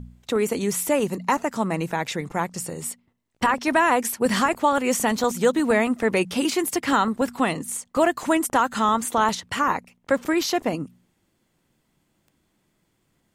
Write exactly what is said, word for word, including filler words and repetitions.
that use safe and ethical manufacturing practices. Pack your bags with high-quality essentials you'll be wearing for vacations to come with Quince. Go to quince dot com slash pack for free shipping